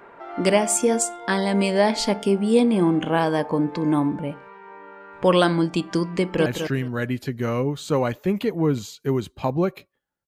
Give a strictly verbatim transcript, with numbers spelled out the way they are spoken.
gracias a la medalla que viene honrada con tu nombre. Por la multitud de protestas. Stream ready to go, so I think it was it was public.